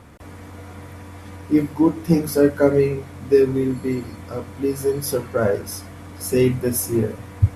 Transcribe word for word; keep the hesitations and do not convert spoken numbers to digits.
"If good things are coming, they will be a pleasant surprise," said the seer.